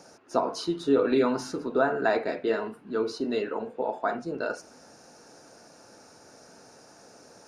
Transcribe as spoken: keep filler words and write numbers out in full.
早期只有利用伺服端来改变游戏内容或环境的